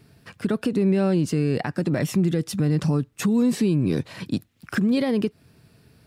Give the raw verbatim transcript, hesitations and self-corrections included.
그렇게 되면 이제 아까도 말씀드렸지만 더 좋은 수익률, 이 금리라는 게